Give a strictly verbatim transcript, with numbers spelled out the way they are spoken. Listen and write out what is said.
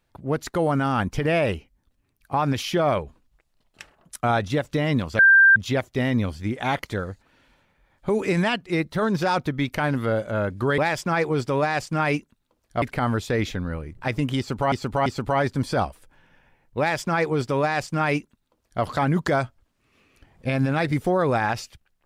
what's going on today on the show. Uh, Jeff Daniels, Jeff Daniels, the actor, who in that it turns out to be kind of a, a great. Last night was the last night of conversation. Really, I think he surprised, surprised, surprised himself. Last night was the last night of Chanukah, and the night before last